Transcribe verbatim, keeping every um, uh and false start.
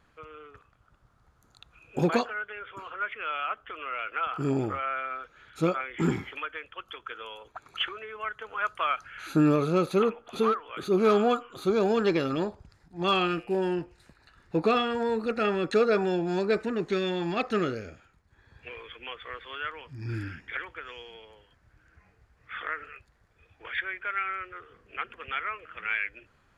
他それでその話があったのならな、それ島で取っとくけど、急に言われてもやっぱ、それ、それ、それ思う、それ思うんだけどの。まあ、こう、他の方も、兄弟も、もう一回今度今日待ってるのだよ。まあ、そりゃそうやろう。うん、やろうけど、それは、わしが行かな、なんとかならんかな。